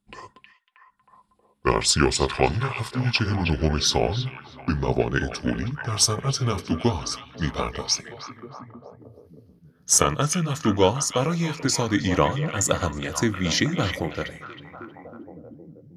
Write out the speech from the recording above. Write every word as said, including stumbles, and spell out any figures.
در سیاستخوانی هفته چهل و نهم سال به موانع تولید در صنعت نفت و گاز می‌پردازیم. صنعت نفت و گاز برای اقتصاد ایران از اهمیت ویژه‌ای برخورداره.